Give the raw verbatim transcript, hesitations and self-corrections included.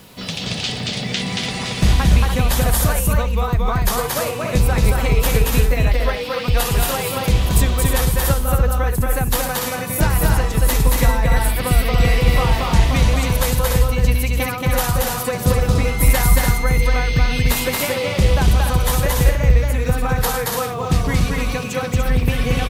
It's like a cage to keep that I break from a golden slave. To a sense of love expressed for some moment inside of such a simple guy. That's the love of getting fired. We just wait for the digits to count count out. Wait for the beat sound sound break from our eating spaghetti. That's my soul spit it to the microwave. Breathe, breathe, come join me, dreaming in a